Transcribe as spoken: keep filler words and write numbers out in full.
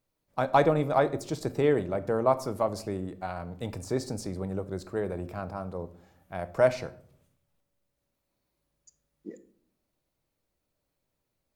I, I don't even, I, it's just a theory. Like there are lots of obviously um, inconsistencies when you look at his career that he can't handle uh, pressure.